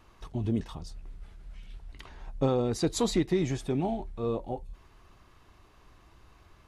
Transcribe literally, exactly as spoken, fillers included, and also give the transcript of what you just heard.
en deux mille treize. Euh, cette société, justement, euh,